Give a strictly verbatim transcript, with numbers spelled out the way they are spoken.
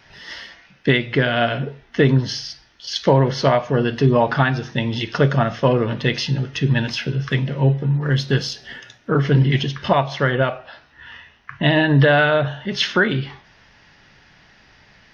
big uh, things, photo software that do all kinds of things. You click on a photo and it takes, you know, two minutes for the thing to open, whereas this Urfanview just pops right up, and uh, it's free.